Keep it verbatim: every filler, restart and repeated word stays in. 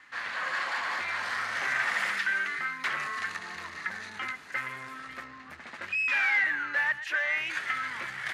Driving that train.